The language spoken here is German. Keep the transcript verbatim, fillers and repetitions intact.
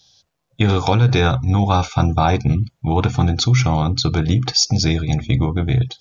Ihre Rolle der "Nora van Weyden" wurde von den Zuschauern zur beliebtesten Serienfigur gewählt.